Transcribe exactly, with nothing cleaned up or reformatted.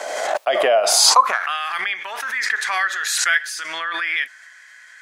I guess. Okay. Uh, I mean, both of these guitars are spec'd similarly.